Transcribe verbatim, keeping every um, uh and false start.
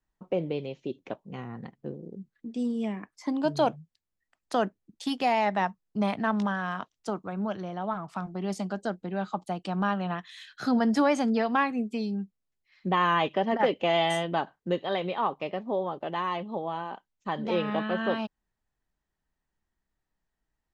เป็นเบเนฟิตกับงานอ่ะเออดีอ่ะฉันก็จดอืมจดที่แกแบบแนะนำมาจดไว้หมดเลยระหว่างฟังไปด้วยฉันก็จดไปด้วยขอบใจแกมากเลยนะคือมันช่วยฉันเยอะมากจริงได้ก็ๆแบบถ้าเกิดแกแบบนึกอะไรไม่ออกแกก็โทรมาก็ได้เพราะว่าฉันเอได้ งก็ประสบ